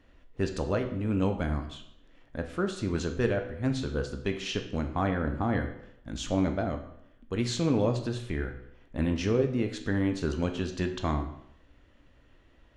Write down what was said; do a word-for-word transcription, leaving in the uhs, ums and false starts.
His delight knew no bounds. At first he was a bit apprehensive as the big ship went higher and higher and swung about, but he soon lost his fear and enjoyed the experience as much as did Tom.